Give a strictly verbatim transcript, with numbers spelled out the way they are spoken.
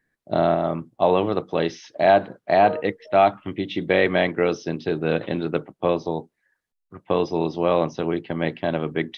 um, all over the place. Add add Ixtoc, Campeche Bay mangroves into the into the proposal proposal as well, and so we can make kind of a big